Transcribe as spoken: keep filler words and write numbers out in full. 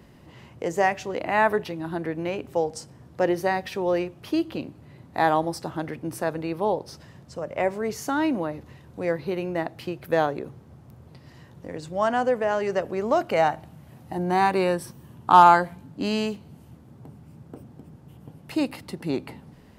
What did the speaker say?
is actually averaging one hundred eight volts, but is actually peaking at almost one hundred seventy volts. So at every sine wave, we are hitting that peak value. There's one other value that we look at, and that is our E peak to peak.